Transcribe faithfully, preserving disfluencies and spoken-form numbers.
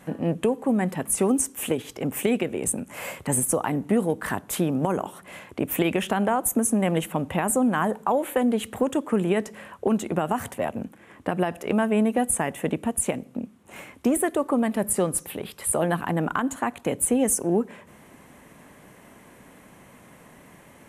Dokumentationspflicht im Pflegewesen. Das ist so ein Bürokratie-Moloch. Die Pflegestandards müssen nämlich vom Personal aufwendig protokolliert und überwacht werden. Da bleibt immer weniger Zeit für die Patienten. Diese Dokumentationspflicht soll nach einem Antrag der C S U